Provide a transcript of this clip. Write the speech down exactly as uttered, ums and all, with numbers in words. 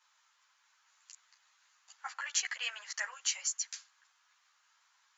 а включи кремень вторую часть